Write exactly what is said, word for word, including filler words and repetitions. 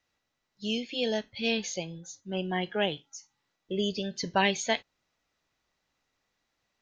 Uvular piercings may migrate, leading to bisect.